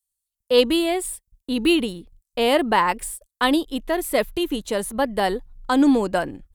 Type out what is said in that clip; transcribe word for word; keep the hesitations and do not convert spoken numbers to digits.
ABS, EBD, airbags आणि इतर safety फीचर्सबद्दल अनुमोदन.